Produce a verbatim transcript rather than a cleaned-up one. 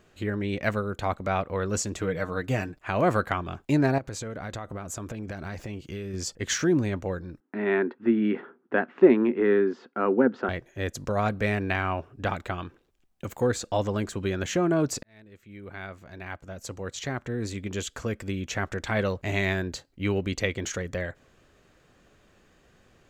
hear me ever talk about or listen to it ever again. However, comma, in that episode, I talk about something that I think is extremely important. And the that thing is a website. It's broadband now dot com. Of course, all the links will be in the show notes, and if you have an app that supports chapters, you can just click the chapter title and you will be taken straight there.